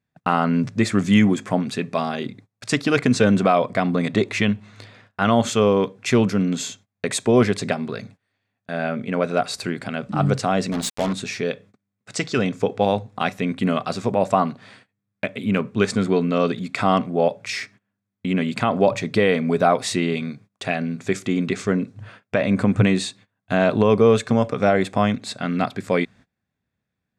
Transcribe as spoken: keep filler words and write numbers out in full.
And this review was prompted by particular concerns about gambling addiction and also children's exposure to gambling. Um, you know, whether that's through kind of mm. advertising and sponsorship, particularly in football. I think, you know, as a football fan, you know, listeners will know that you can't watch, you know, you can't watch a game without seeing ten, fifteen different betting companies' uh, logos come up at various points, and that's before you